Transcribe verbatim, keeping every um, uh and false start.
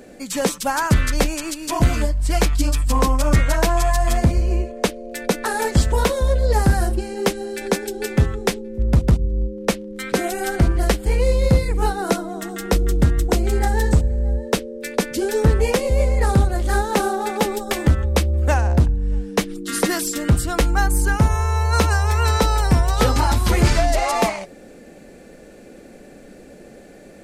You just drive me. Wanna take you for a ride. I just wanna love you. Girl, ain't nothing wrong with us doing it all alone. Ha. Just listen to my song.